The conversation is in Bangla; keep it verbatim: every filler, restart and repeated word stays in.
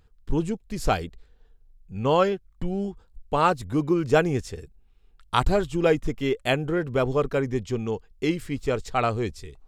প্রযুক্তি সাইট নয় টু পাঁচ গুগল জানিয়েছে, আঠাশ জুলাই থেকে অ্যান্ড্রয়েড ব্যবহারকারীদের জন্য এই ফিচার ছাড়া হয়েছে